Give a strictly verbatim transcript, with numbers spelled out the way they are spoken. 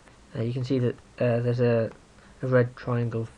Uh, you can see that uh, there's a, a red triangle